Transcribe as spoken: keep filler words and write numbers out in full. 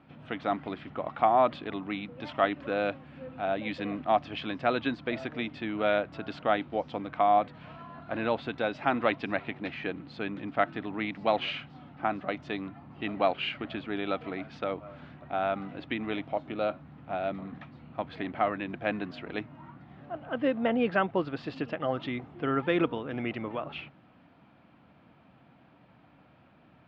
For example, if you've got a card, it'll read, describe the, uh, using artificial intelligence basically to, uh, to describe what's on the card. And it also does handwriting recognition. So in, in fact, it'll read Welsh handwriting in Welsh, which is really lovely. So um, it's been really popular, um, obviously empowering independence really. And are there many examples of assistive technology that are available in the medium of Welsh?